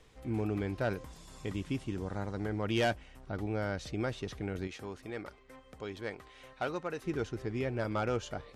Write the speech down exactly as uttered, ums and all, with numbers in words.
monumental. É difícil borrar da memoria algunhas imaxes que nos deixou o cinema. Pois ben, algo parecido sucedía na Marosa,